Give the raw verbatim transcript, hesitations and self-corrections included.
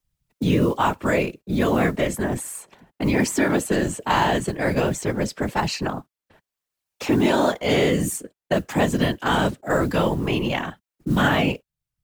You operate your business and your services as an ergo service professional. Camille is the president of Ergomania, my